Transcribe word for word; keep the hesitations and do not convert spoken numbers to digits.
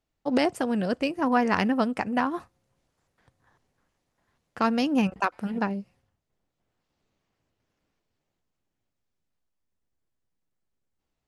Nấu bếp xong rồi nửa tiếng sau quay lại nó vẫn cảnh đó. Coi mấy ngàn tập vẫn vậy.